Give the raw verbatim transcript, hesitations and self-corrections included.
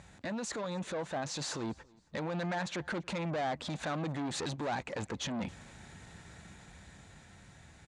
And the scullion fell fast asleep, and when the master cook came back, he found the goose as black as the chimney.